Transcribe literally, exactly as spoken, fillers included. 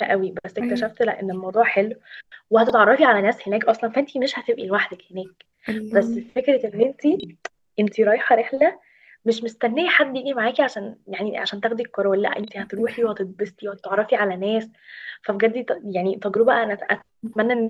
قوي، بس ايوه اكتشفت لا ان الموضوع حلو، وهتتعرفي على ناس هناك اصلا، فانت مش هتبقي لوحدك هناك. بس ايوه فكره ان انت انت رايحه رحله، مش مستنيه حد يجي معاكي عشان يعني عشان تاخدي القرار، لا انت هتروحي وهتتبسطي وهتتعرفي على ناس. فبجد ت- يعني تجربه انا اتمنى ان